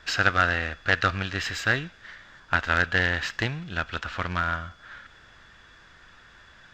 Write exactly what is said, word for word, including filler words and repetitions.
reserva de P E T dos mil dieciséis a través de Steam, la plataforma